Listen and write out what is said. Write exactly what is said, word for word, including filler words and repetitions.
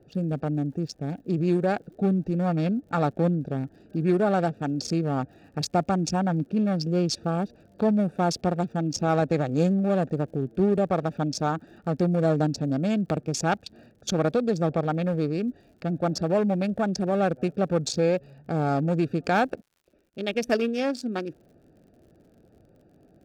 independentista i viure contínuament a la contra, i viure a la defensiva, estar pensant en quines lleis fas, com ho fas per defensar la teva llengua, la teva cultura, per defensar el teu model d'ensenyament, perquè saps, sobretot des del Parlament ho vivim, que en qualsevol moment, qualsevol article pot ser eh, modificat. En aquesta línia és